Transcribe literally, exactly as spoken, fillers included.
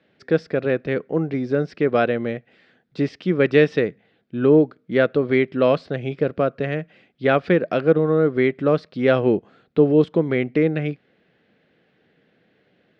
discuss कर रहे थे उन रीज़न्स के बारे में जिसकी वजह से लोग या तो वेट लॉस नहीं कर पाते हैं या फिर अगर उन्होंने वेट लॉस किया हो तो वो उसको मेंटेन नहीं